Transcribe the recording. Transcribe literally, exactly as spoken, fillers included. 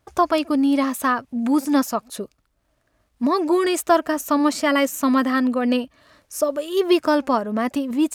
म तपाईँको निराशा बुझ्न सक्छु। म गुणस्तरका समस्यालाई समाधान गर्ने सबै विकल्पहरूमाथि विचार